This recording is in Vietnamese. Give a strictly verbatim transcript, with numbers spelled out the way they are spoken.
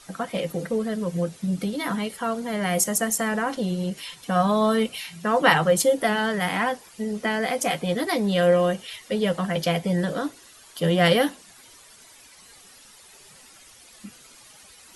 có thể phụ thu thêm một một tí nào hay không, hay là sao sao sao đó thì trời ơi, nó bảo vậy chứ ta đã ta đã trả tiền rất là nhiều rồi, bây giờ còn phải trả tiền nữa, kiểu vậy á.